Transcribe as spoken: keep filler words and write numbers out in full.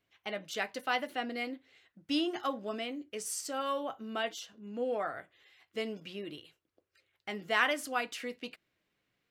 and objectify the feminine, being a woman is so much more than beauty. And that is why truth becomes